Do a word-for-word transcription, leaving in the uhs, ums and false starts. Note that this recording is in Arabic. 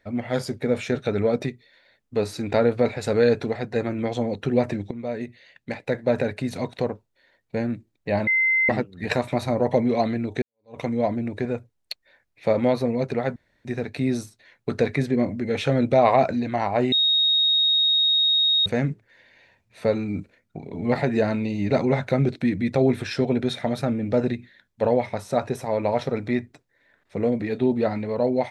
محاسب كده في شركة دلوقتي. بس انت عارف بقى الحسابات، الواحد دايما معظم طول الوقت بيكون بقى ايه، محتاج بقى تركيز اكتر. فاهم يعني؟ الواحد مم. يخاف مثلا رقم يقع منه كده، رقم يقع منه كده. فمعظم الوقت الواحد دي تركيز. والتركيز بيبقى, بيبقى شامل بقى عقل مع عين. فاهم؟ فالواحد يعني لا، والواحد كمان بت- بي- بيطول في الشغل، بيصحى مثلا من بدري، بروح على الساعة تسعة ولا عشرة البيت. فاللي هو يا دوب يعني بروح